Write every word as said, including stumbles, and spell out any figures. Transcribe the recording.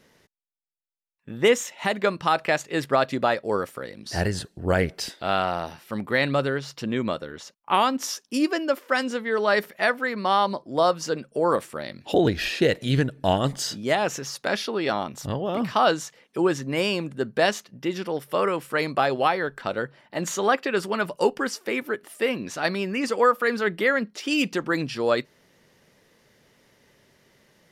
This HeadGum podcast is brought to you by Aura Frames. That is right. Uh, from grandmothers to new mothers, aunts, even the friends of your life, every mom loves an Aura Frame. Holy shit, even aunts? Yes, especially aunts. Oh, wow. Because it was named the best digital photo frame by Wirecutter and selected as one of Oprah's favorite things. I mean, these Aura Frames are guaranteed to bring joy